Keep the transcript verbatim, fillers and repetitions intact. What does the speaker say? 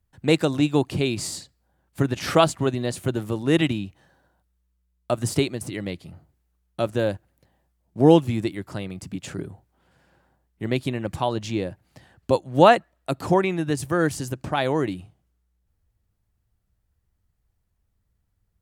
make a legal case for the trustworthiness, for the validity of the statements that you're making, of the worldview that you're claiming to be true. You're making an apologia. But what, according to this verse, is the priority?